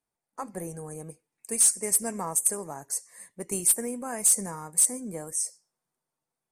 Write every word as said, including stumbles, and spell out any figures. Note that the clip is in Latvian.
Apbrīnojami. Tu izskaties normāls cilvēks, bet īstenībā esi nāves eņģelis.